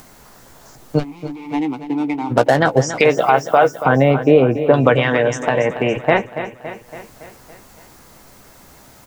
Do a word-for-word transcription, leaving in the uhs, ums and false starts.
मैंने मशीनों के नाम बताया ना, उसके आसपास खाने की एकदम बढ़िया व्यवस्था रहती है।